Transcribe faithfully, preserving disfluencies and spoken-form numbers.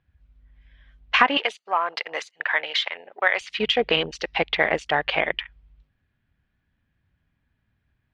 Patty is blonde in this incarnation, whereas future games depict her as dark-haired.